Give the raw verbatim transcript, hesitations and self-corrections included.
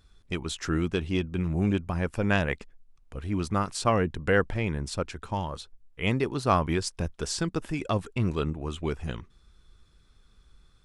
It was true that he had been wounded by a fanatic, but he was not sorry to bear pain in such a cause, and it was obvious that the sympathy of England was with him.